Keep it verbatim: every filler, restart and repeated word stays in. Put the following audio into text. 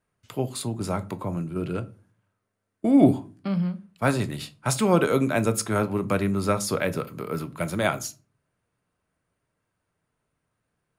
Spruch so gesagt bekommen würde. Uh, mhm. weiß ich nicht. Hast du heute irgendeinen Satz gehört, wo, bei dem du sagst, so, also, also ganz im Ernst?